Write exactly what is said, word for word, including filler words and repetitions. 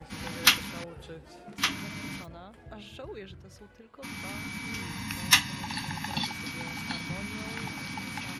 nauczyć. Zakończona. Aż żałuję, że to są tylko dwa. To nie poradzę sobie z harmonią,